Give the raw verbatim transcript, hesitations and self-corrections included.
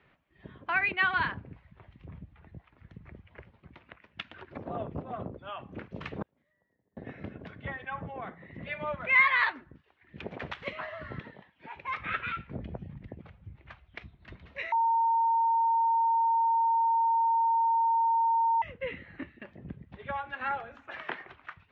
Hurry, Noah! Slow, slow, no. Okay, no more. Game over. Get him! You got in the house.